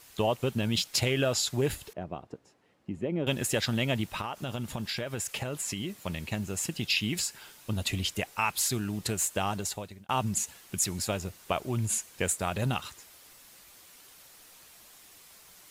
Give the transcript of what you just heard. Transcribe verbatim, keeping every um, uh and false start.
Dort wird nämlich Taylor Swift erwartet. Die Sängerin ist ja schon länger die Partnerin von Travis Kelce von den Kansas City Chiefs und natürlich der absolute Star des heutigen Abends, beziehungsweise bei uns der Star der Nacht.